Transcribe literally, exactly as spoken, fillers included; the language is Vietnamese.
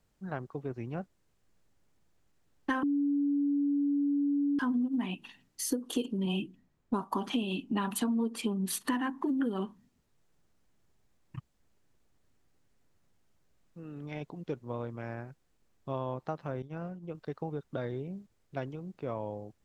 Làm công việc gì nhất? Tao trong những này sự kiện này, hoặc có thể làm trong môi trường startup cũng được. Ừ, nghe cũng tuyệt vời mà. Ờ, tao thấy nhá, những cái công việc đấy là những kiểu